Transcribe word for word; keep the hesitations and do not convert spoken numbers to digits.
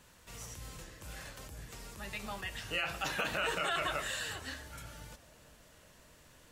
My big moment. Yeah.